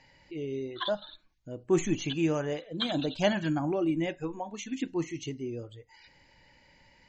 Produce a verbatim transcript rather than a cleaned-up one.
다 보슈 치기요래 아니 안다 캐나다 나로리네 표 망부 시비치 보슈 치디요래